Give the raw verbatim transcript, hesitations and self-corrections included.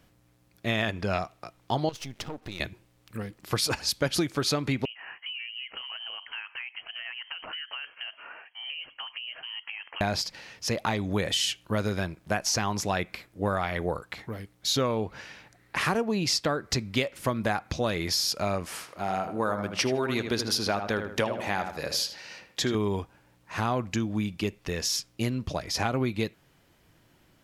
and uh, almost utopian, right? For especially for some people. Say I wish rather than that sounds like where I work. Right. So how do we start to get from that place of uh, where a majority of businesses out there don't have this to how do we get this in place? How do we get